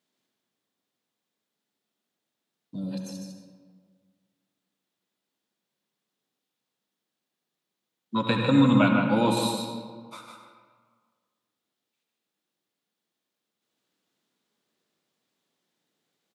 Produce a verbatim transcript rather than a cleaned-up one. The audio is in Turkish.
Evet. Not ettim bunu ben. Oğuz.